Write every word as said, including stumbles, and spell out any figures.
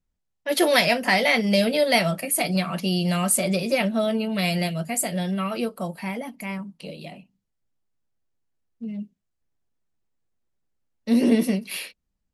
Nói chung là em thấy là nếu như làm ở khách sạn nhỏ thì nó sẽ dễ dàng hơn, nhưng mà làm ở khách sạn lớn nó yêu cầu khá là cao kiểu vậy. Ừ.